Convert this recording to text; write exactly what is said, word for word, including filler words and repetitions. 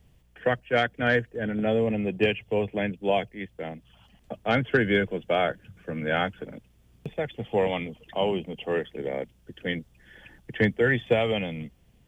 truck jackknifed, and another one in the ditch, both lanes blocked eastbound. I'm three vehicles back from the accident. The Section four oh one is always notoriously bad. Between between thirty-seven and